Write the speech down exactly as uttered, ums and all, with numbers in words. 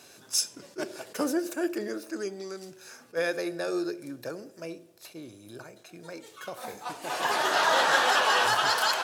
Because it's taking us to England, where they know that you don't make tea like you make coffee.